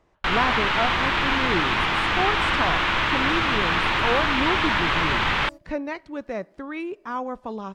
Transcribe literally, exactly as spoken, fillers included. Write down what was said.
Lapping up with the news, sports talk, comedians, or movie reviews. Connect with that three-hour philosophy.